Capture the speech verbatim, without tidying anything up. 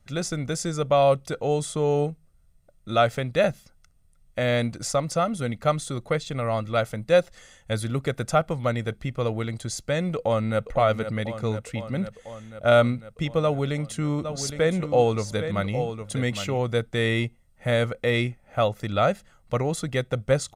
Listen, this is about also life and death. And sometimes when it comes to the question around life and death, as we look at the type of money that people are willing to spend on uh, private on, medical on, treatment, on, um, people are willing to are spend willing to all of that money to make money. sure that they have a healthy life, but also get the best